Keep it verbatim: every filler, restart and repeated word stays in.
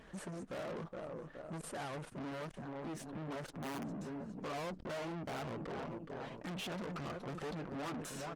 This is though the south, north, east, and west mountains were all playing Battledore, and Shuttlecock looked at it once.